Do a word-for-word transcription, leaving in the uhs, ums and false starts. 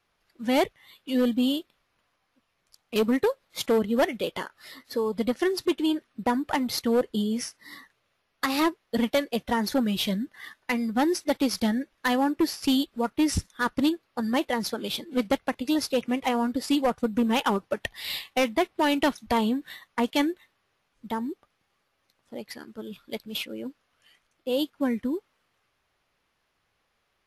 where you will be able to store your data. So the difference between dump and store is, I have written a transformation, and once that is done, I want to see what is happening on my transformation. With that particular statement, I want to see what would be my output. At that point of time, I can dump, for example, let me show you, a equal to